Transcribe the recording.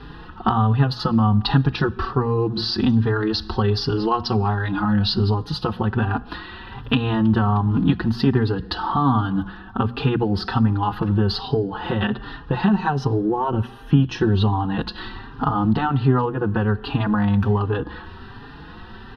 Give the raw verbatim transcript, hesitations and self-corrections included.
Uh, we have some um, temperature probes in various places, lots of wiring harnesses, lots of stuff like that. And um, you can see there's a ton of cables coming off of this whole head. The head has a lot of features on it. Um, down here, I'll get a better camera angle of it.